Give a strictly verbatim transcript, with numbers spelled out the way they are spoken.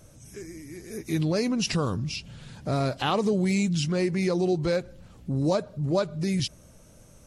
in layman's terms, uh, out of the weeds maybe a little bit, what what these